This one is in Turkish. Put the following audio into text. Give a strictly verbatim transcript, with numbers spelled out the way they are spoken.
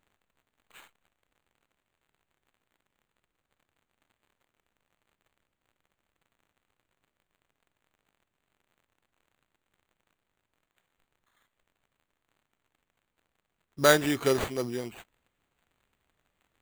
Bence yukarısında, biliyor musun?